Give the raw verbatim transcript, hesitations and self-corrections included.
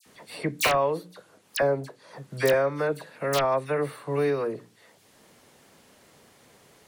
He paused and beamed rather freely.